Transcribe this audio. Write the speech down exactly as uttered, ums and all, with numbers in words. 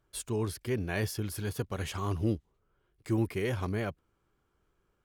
stores کے نئے سلسلے سے پریشان ہوں کیونکہ ہمیں اب